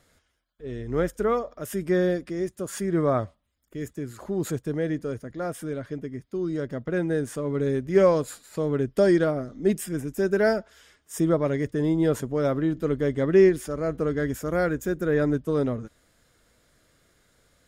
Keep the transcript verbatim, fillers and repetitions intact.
eh, nuestro. Así que que esto sirva, que este juz, este mérito de esta clase, de la gente que estudia, que aprenden sobre Dios, sobre Toira, mitzvahs, etcétera, sirva para que este niño se pueda abrir todo lo que hay que abrir, cerrar todo lo que hay que cerrar, etcétera, y ande todo en orden.